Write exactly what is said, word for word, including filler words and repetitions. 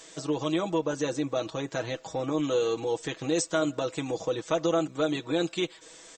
از روحانیان با بعضی از این بندهای طرح قانون موافق نیستند، بلکه مخالفت دارند و میگویند که